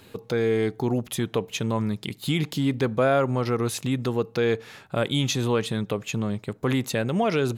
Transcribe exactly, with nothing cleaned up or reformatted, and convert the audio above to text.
корупцію топ-чиновників. Тільки ДБР може розслідувати інші злочини топ-чиновників. Поліція не може,